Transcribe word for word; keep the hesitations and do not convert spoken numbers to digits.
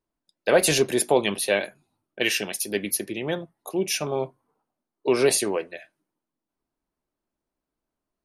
Давайте же преисполнимся решимости добиться перемен к лучшему уже сегодня.